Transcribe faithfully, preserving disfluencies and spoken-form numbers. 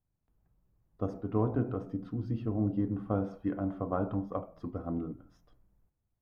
Das bedeutet, dass die Zusicherung jedenfalls wie ein Verwaltungsakt zu behandeln ist.